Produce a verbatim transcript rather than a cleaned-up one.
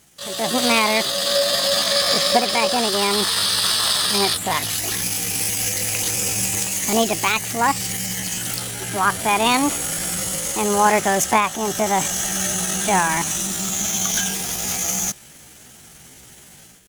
It doesn't matter. Just put it back in again, and it sucks. I need to back flush, lock that in, and water goes back into the jar.